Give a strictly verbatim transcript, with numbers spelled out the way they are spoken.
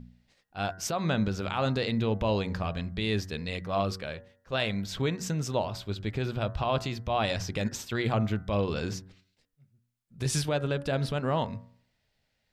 Uh, some members of Allender Indoor Bowling Club in Bearsden near Glasgow claim Swinson's loss was because of her party's bias against three hundred bowlers. This is where the Lib Dems went wrong.